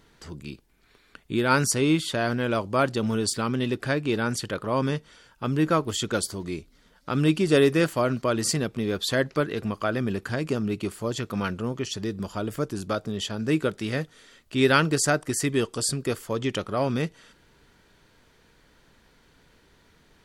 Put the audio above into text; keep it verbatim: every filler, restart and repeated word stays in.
होगी। ईरान सहित शायअल अखबार जमहूरियत इस्लामी ने लिखा है कि ईरान से टकराव में अमेरिका को शिकस्त होगी। अमरीकी जरीदे फॉरेन पॉलिसी ने अपनी वेबसाइट पर एक मकाले में लिखा है कि अमरीकी फौज के कमांडरों की शदीद मुखालिफत इस बात की निशानदेही करती है कि ईरान के साथ किसी भी किस्म के फौजी टकराव में